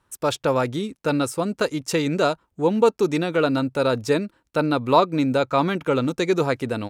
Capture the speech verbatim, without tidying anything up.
ಸ್ಪಷ್ಟವಾಗಿ, ತನ್ನ ಸ್ವಂತ ಇಚ್ಛೆಯಿಂದ ಒಂಬತ್ತು ದಿನಗಳ ನಂತರ ಜೆನ್ ತನ್ನ ಬ್ಲಾಗ್ನಿಂದ ಕಾಮೆಂಟ್ಗಳನ್ನು ತೆಗೆದುಹಾಕಿದನು.